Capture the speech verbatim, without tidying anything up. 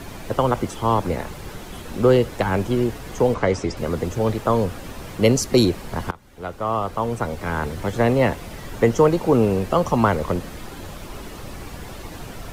และต้องรับผิดชอบเนี่ยด้วยการที่ช่วงไครซิสเนี่ยมันเป็นช่วงที่ต้องเน้นสปีดนะครับแล้วก็ต้องสั่งการเพราะฉะนั้นเนี่ยเป็นช่วงที่คุณต้องคอมมานด์กับคน